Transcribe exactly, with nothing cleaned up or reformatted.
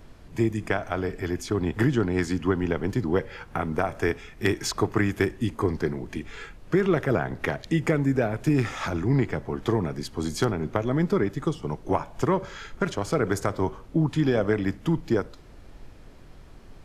dedica alle elezioni grigionesi duemilaventidue, andate e scoprite i contenuti. Per la Calanca i candidati all'unica poltrona a disposizione nel Parlamento retico sono quattro, perciò sarebbe stato utile averli tutti a